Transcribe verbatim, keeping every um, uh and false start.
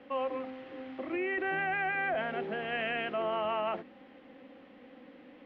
Ridere